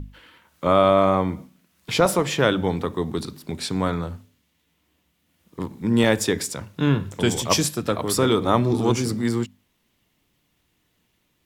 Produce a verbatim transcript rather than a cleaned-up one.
А, сейчас вообще альбом такой будет максимально не о тексте. Mm, то есть а, чисто такой. Абсолютно. А, вот из, из